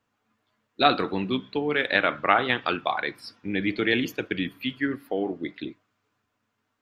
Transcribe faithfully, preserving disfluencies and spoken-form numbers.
L'altro conduttore era Brian Alvarez, un editorialista per il "Figure Four Weekly".